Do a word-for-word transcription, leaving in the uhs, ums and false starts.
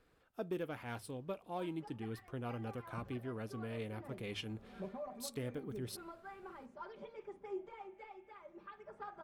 A bit of a hassle, but all you need to do is print out another copy of your resume and application, stamp it with your